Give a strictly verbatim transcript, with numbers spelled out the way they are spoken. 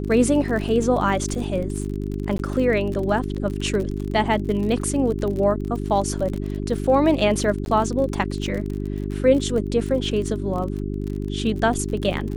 raising her hazel eyes to his, and clearing the weft of truth that had been mixing with the warp of falsehood to form an answer of plausible texture, fringed with different shades of love. She thus began.